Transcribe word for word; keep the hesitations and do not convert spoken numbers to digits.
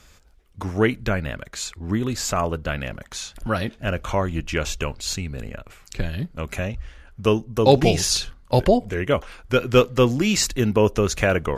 great dynamics, really solid dynamics. Right. And a car you just don't see many of. Okay. Okay? The the Opals. least... Opal? There you go. The, the, the least in both those categories